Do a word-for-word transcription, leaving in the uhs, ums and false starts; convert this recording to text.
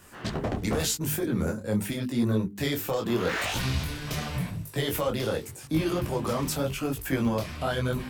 Die besten Filme empfiehlt Ihnen T V Direkt. T V Direkt, Ihre Programmzeitschrift für nur einen